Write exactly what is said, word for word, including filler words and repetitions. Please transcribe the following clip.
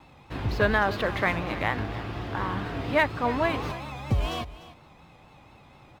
So now I start training again. Uh, yeah, can't wait.